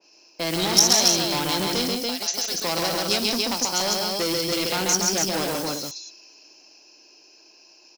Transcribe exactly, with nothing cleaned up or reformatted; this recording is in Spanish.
Hermosa e imponente, parece recordar tiempos pasados de discrepancias y acuerdos.